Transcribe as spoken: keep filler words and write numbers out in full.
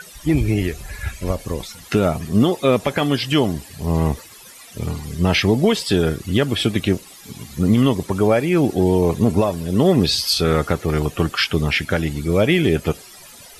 иные вопросы. Да, ну, пока мы ждем нашего гостя, я бы все-таки немного поговорил о, ну, главная новость, о которой вот только что наши коллеги говорили, это